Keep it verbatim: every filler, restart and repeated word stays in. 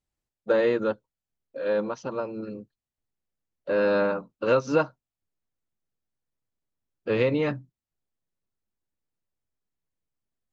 ده ايه ده؟ آه مثلا، آه غزة. غينيا.